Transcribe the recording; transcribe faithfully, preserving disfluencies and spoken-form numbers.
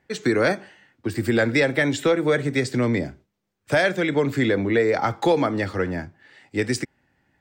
Σπύρο, ε, που στη Φιλανδία αν κάνεις θόρυβο έρχεται η αστυνομία. Θα έρθω λοιπόν, φίλε μου, λέει, ακόμα μια χρονιά. Γιατί στη...